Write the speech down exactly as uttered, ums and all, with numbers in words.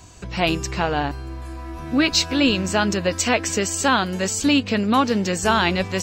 The paint color, which gleams under the Texas sun, the sleek and modern design of the